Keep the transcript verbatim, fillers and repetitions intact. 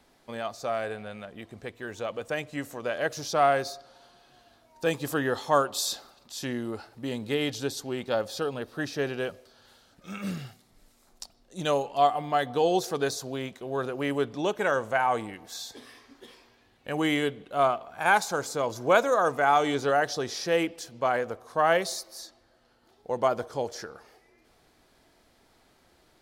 on the outside, and then you can pick yours up. But thank you for that exercise. Thank you for your hearts to be engaged this week. I've certainly appreciated it. You know, our, my goals for this week were that we would look at our values, and we would uh, ask ourselves whether our values are actually shaped by the Christ or by the culture.